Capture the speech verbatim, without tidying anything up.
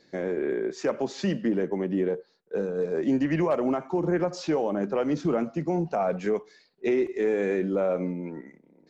eh, sia possibile, come dire, eh, individuare una correlazione tra la misura anticontagio e eh, il,